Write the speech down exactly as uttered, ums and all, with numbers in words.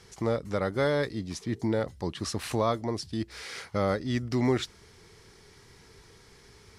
дорогая, и действительно получился флагманский. И думаю, что